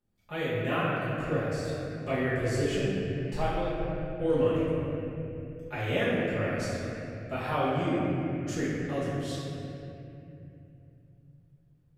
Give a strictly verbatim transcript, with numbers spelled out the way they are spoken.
I am not impressed by your position, title, or money. I am impressed by how you treat others.